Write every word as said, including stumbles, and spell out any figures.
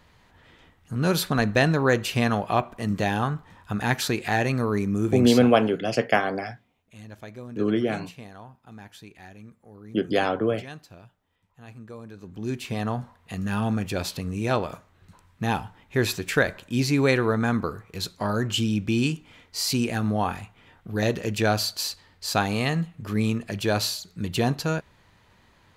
You'll notice when I bend the red channel up and down, I'm actually adding or พรุ่ง removing นี้มัน some. วันหยุดราชการนะ And if I go into รู้ the หรือยั green ง channel, I'm actually adding or หยุด removing ยาว the ด้วย magenta. And I can go into the blue channel, and now I'm adjusting the yellow. Now, here's the trick. Easy way to remember is R G B C M Y. Red adjusts cyan, green adjusts magenta.